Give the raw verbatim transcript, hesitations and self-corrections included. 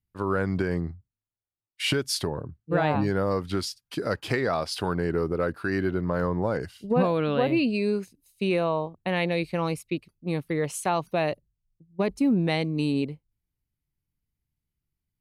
never-ending shitstorm, right? You know, of just a chaos tornado that I created in my own life. What, totally. What do you feel? And I know you can only speak, you know, for yourself, but what do men need